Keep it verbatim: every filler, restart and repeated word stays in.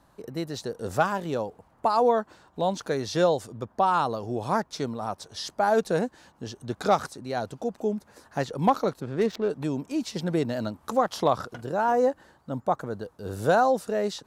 Dit is de Vario Power lans. Kan je zelf bepalen hoe hard je hem laat spuiten. Dus de kracht die uit de kop komt. Hij is makkelijk te verwisselen. Duw hem ietsjes naar binnen en een kwartslag draaien. Dan pakken we de vuilvrees